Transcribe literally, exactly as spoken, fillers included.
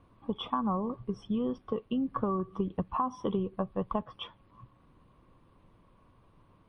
The channel is used to encode the opacity of a texture.